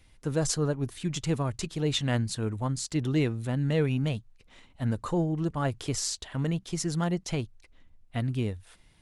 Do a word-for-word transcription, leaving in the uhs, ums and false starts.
the vessel that with fugitive articulation answered, once did live and merry make, and the cold lip I kissed, how many kisses might it take and give?